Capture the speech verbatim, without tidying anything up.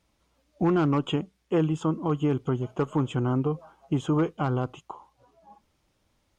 Una noche, Ellison oye el proyector funcionando y sube al ático.